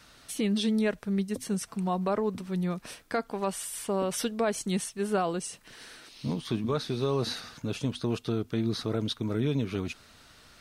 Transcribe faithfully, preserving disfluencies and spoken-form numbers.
инженер по медицинскому оборудованию. Как у вас судьба с ней связалась? Ну, судьба связалась. Начнем с того, что я появился в Раменском районе уже